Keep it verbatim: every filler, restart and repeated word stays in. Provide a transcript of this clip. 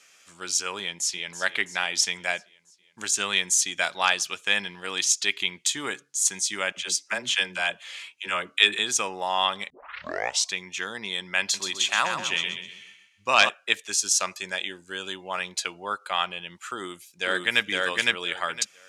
resiliency and recognizing that resiliency that lies within and really sticking to it, since you had just mentioned that, you know, it is a long lasting journey and mentally challenging. But if this is something that you're really wanting to work on and improve, there are going to be those really hard